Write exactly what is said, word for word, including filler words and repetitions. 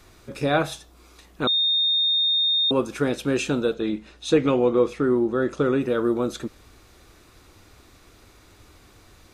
Cast uh, of the transmission that the signal will go through very clearly to everyone's computer.